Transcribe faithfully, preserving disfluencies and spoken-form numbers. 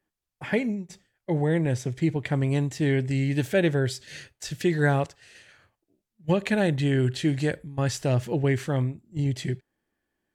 heightened awareness of people coming into the, the Fediverse to figure out, what can I do to get my stuff away from YouTube?